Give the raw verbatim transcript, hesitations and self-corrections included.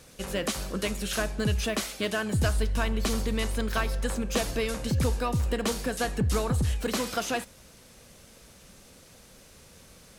und denkst, du schreibst nur den Track, ja dann ist das echt peinlich und im Ernst, dann reicht es mit Rap, ey, und ich guck auf deine Bunkerseite, Bro, das für dich ultra scheiße.